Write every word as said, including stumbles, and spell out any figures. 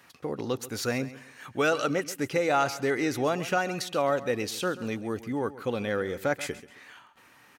Sort of looks the same. Well, amidst the chaos, there is one shining star that is certainly worth your culinary affection.